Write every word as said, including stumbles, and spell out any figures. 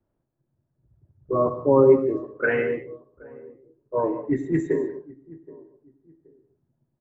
to avoid the spread of diseases.